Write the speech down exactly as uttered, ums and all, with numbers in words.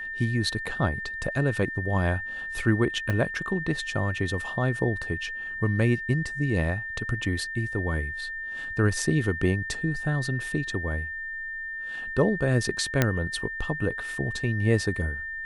he used a kite to elevate the wire through which electrical discharges of high voltage were made into the air to produce ether waves, the receiver being two thousand feet away. Dolbear's experiments were public fourteen years ago,